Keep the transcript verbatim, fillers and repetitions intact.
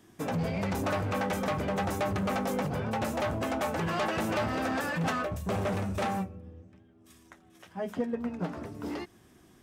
Hay kelli minna.